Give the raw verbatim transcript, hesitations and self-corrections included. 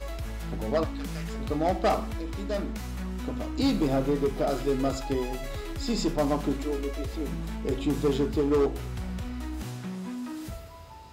Global contexte de mon parle, évidemment. Il y avait des cases démasquées. Si c'est pendant que tu ouvres le P C et tu fais jeter l'eau